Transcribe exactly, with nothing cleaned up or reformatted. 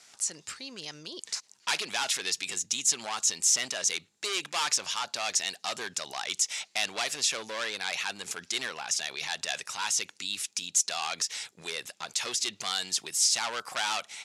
and premium meat. I can vouch for this because Dietz and Watson sent us a big box of hot dogs and other delights, and wife of the show Lori and I had them for dinner last night. We had uh, the classic beef Dietz dogs with on toasted buns with sauerkraut